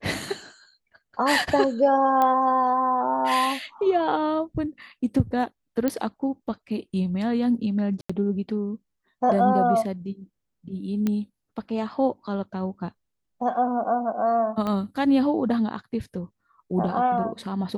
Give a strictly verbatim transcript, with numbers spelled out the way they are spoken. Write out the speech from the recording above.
Astaga. Ya ampun, itu Kak. Terus aku pakai email yang email jadul gitu dan nggak Heeh, bisa di di ini pakai Yahoo kalau tahu Kak. heeh, heeh, heeh, Heeh, kan Yahoo udah nggak aktif tuh. Udah aku heeh. berusaha masuk